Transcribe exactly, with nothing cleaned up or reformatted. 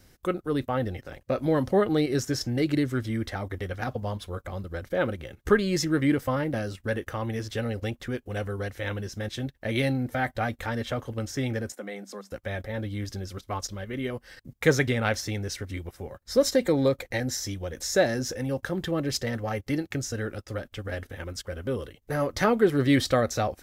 couldn't really find anything. But more importantly is this negative review Tauga did of Applebaum's work on the Red Famine again. Pretty easy review to find, as Reddit communists generally link to it whenever Red Famine is mentioned. Again, in fact, I kinda chuckled when seeing that it's the main source that Bad Panda used in his response to my video, because again, I've seen this review before. So let's take a look and see what it says, and you'll come to understand why I didn't consider it a threat to Red Famine's credibility. Now, Tauga's review starts out